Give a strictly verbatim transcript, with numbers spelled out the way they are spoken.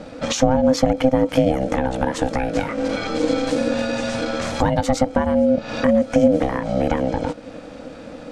Su alma se le queda aquí entre los brazos de ella. Cuando se separan, Ana tiembla mirándolo.